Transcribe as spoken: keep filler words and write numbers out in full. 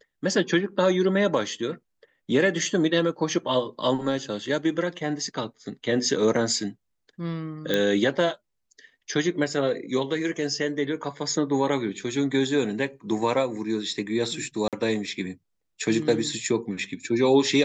Mesela çocuk daha yürümeye başlıyor. Yere düştü mü de hemen koşup al- almaya çalışıyor. Ya bir bırak kendisi kalksın, kendisi öğrensin. Ee, Hmm. Ya da çocuk mesela yolda yürürken sendeliyor, kafasını duvara vuruyor. Çocuğun gözü önünde duvara vuruyor, işte güya suç duvardaymış gibi. Çocukta bir Hmm. suç yokmuş gibi. Çocuğa o şeyi